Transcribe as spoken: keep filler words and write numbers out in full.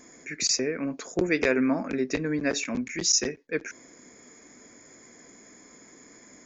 buxais on trouve également les dénominations buissais et ploux.